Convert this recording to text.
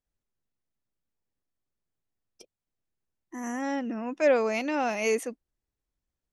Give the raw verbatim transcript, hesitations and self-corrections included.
Ah, no, pero bueno, eso